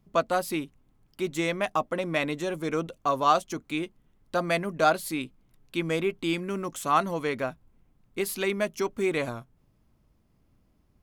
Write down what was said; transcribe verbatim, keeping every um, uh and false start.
ਪਤਾ ਸੀ ਕਿ ਜੇ ਮੈਂ ਆਪਣੇ ਮੈਨੇਜਰ ਵਿਰੁੱਧ ਆਵਾਜ਼ ਚੁੱਕੀ ਤਾਂ ਮੈਨੂੰ ਡਰ ਸੀ ਕਿ ਮੇਰੀ ਟੀਮ ਨੂੰ ਨੁਕਸਾਨ ਹੋਵੇਗਾ, ਇਸ ਲਈ ਮੈਂ ਚੁੱਪ ਹੀ ਰਿਹਾ।